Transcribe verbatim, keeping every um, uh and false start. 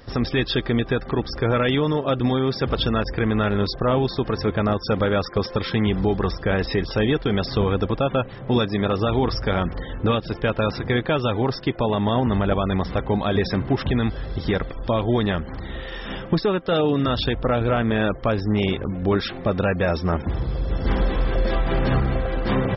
Следчий комитет Крупскага району адмовіўся пачынаць крымінальную справу супраць выканаўцы абавязкаў старшыні Бобрскага сельсавету і мясцовага дэпутата Владзіміра Загорскага. двадцать пятого сакавіка Загорскі паламаў намаляваны мастаком Алесем Пушкіным герб «Пагоня». Усё гэта ў нашай праграме пазней больш падрабязна.